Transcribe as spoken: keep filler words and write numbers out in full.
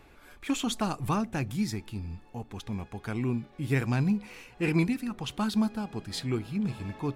Πιο σωστά, Βάλτα Γκίζεκιν, όπως τον αποκαλούν οι Γερμανοί, ερμηνεύει αποσπάσματα από τη συλλογή με γενικό